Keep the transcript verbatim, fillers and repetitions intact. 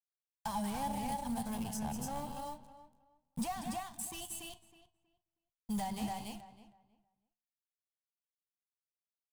A ver, déjame revisarlo. Ya, ya, sí, sí. Dale, dale.